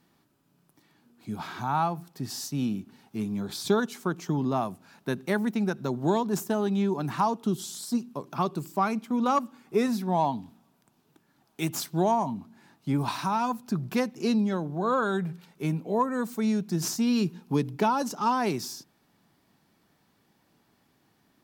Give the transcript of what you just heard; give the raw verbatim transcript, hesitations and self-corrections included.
You have to see in your search for true love that everything that the world is telling you on how to see, how to find true love is wrong. It's wrong. You have to get in your word in order for you to see with God's eyes